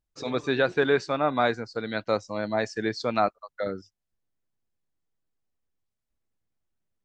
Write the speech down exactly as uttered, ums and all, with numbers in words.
Então você já seleciona mais na sua alimentação, é mais selecionado no caso.